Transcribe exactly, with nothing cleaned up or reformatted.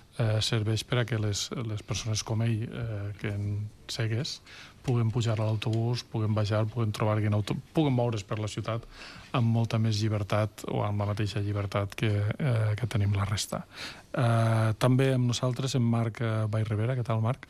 eh, serveix per a que les, les persones com ell, eh, que en cegues, puguen pujar a l'autobús, puguen baixar, puguen trobar en auto... puguen moure's per la ciutat amb molta més llibertat o amb la mateixa llibertat que, eh, que tenim la resta. Eh, també amb nosaltres en Marc Vallribera. Què tal, Marc?